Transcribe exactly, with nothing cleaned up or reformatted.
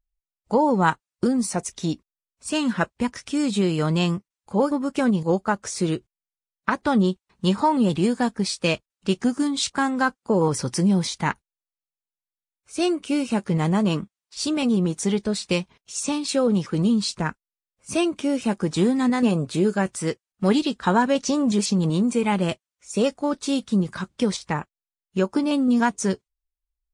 号は、雲さつき。せんはっぴゃくきゅうじゅうよねん、甲午部挙に合格する。後に、日本へ留学して、陸軍士官学校を卒業した。せんきゅうひゃくななねん、重木満として、四川省に赴任した。せんきゅうひゃくじゅうななねんじゅうがつ、森里川辺鎮守氏に任ぜられ、西高地域に割拠した。翌年にがつ、